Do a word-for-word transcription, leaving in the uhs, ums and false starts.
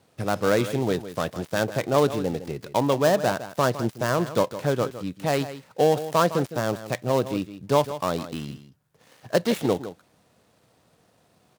Collaboration with Sight and Sound Technology Limited on the web at sight and sound dot co dot U K or sight and sound technology dot I E. Additional